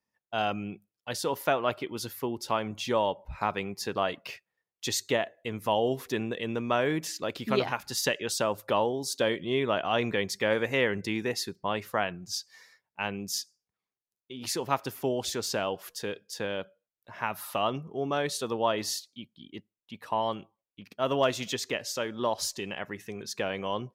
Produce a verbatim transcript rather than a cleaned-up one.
um, I sort of felt like it was a full-time job having to like just get involved in the, in the mode. Like you kind yeah. of have to set yourself goals, don't you? Like I'm going to go over here and do this with my friends. And you sort of have to force yourself to, to have fun almost. Otherwise you, you, you can't, you, otherwise you just get so lost in everything that's going on.